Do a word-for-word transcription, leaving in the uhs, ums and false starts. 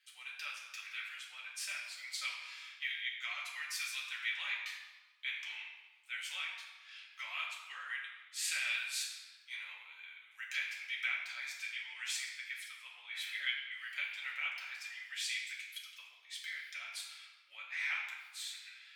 It's what it does. It delivers what it says. And so you, you, God's word says, let there be light. And boom, there's light. God's word says, you know, repent and be baptized and you will receive the gift of the Holy Spirit. You repent and are baptized and you receive the gift of the Holy Spirit. That's what happens.